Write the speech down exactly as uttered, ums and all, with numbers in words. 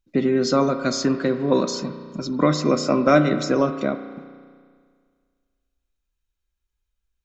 Перевязала косынкой волосы, сбросила сандалии, взяла тряпку.